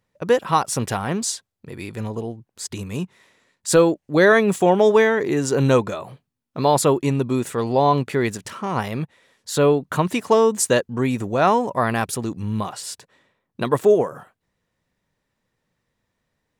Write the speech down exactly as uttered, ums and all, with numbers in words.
a bit hot sometimes, maybe even a little steamy. So wearing formal wear is a no-go. I'm also in the booth for long periods of time, so comfy clothes that breathe well are an absolute must. Number four.